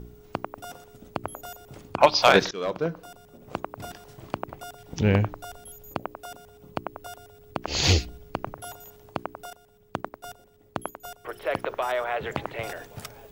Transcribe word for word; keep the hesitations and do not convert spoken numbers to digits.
Outside. Are they still out there? Yeah. Protect the biohazard container.